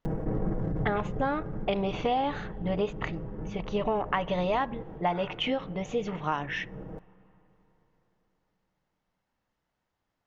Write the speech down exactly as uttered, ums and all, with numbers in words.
Instinct aimait faire de l'esprit, ce qui rend agréable la lecture de ses ouvrages.